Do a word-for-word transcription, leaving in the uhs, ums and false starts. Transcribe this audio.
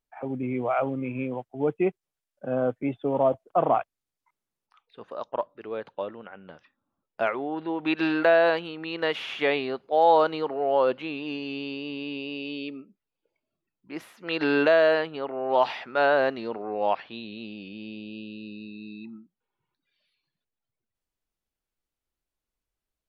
حوله وعونه وقوته في سورة الرعد. سوف أقرأ برواية قالون عن نافع. أعوذ بالله من الشيطان الرجيم. بسم الله الرحمن الرحيم.